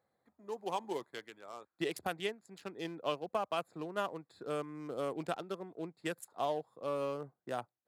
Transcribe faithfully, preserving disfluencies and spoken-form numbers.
Gibt 'n Nobu Hamburg, ja genial. Die expandieren, sind schon in Europa, Barcelona und, ähm, äh, unter anderem und jetzt auch, äh, ja